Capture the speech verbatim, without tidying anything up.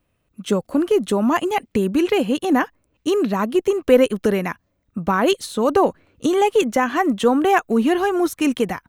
ᱡᱚᱠᱷᱚᱱ ᱜᱮ ᱡᱚᱢᱟᱜ ᱤᱧᱟᱹᱜ ᱴᱮᱵᱤᱞ ᱨᱮ ᱦᱮᱡ ᱮᱱᱟ, ᱤᱧ ᱨᱟᱹᱜᱤᱛᱮᱧ ᱯᱮᱨᱮᱡ ᱩᱛᱟᱹᱨᱮᱱᱟ ᱾ ᱵᱟᱹᱲᱤᱡ ᱥᱚ ᱫᱚ ᱤᱧ ᱞᱟᱹᱜᱤᱫ ᱡᱟᱦᱟᱱ ᱡᱚᱢ ᱨᱮᱭᱟᱜ ᱩᱭᱦᱟᱹᱨ ᱦᱚᱸᱭ ᱢᱩᱥᱠᱤᱞ ᱠᱮᱫᱟ ᱾